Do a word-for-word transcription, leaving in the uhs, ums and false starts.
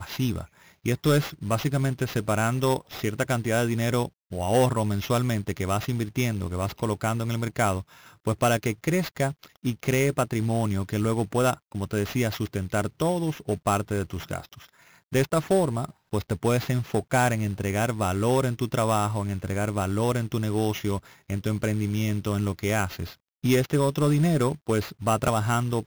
pasiva. Y esto es básicamente separando cierta cantidad de dinero o ahorro mensualmente que vas invirtiendo, que vas colocando en el mercado, pues para que crezca y cree patrimonio que luego pueda, como te decía, sustentar todos o parte de tus gastos. De esta forma, pues te puedes enfocar en entregar valor en tu trabajo, en entregar valor en tu negocio, en tu emprendimiento, en lo que haces. Y este otro dinero, pues va trabajando